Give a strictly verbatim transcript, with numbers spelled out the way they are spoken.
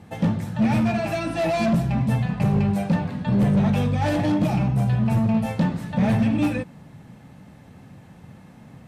Camera dancer. Satu kali buka.